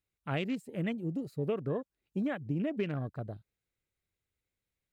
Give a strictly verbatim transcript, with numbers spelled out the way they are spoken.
Iris ᱮᱱᱮᱪ ᱩᱫᱩᱜ ᱥᱚᱫᱚᱨ ᱫᱚ ᱤᱧᱟᱹᱜ ᱫᱤᱱᱮ ᱵᱮᱱᱟᱣ ᱟᱠᱟᱫᱟ ᱾